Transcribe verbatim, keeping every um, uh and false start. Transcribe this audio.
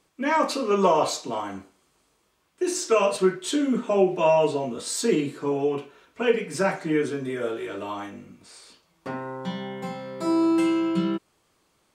Now to the last line. This starts with two whole bars on the C chord, played exactly as in the earlier lines.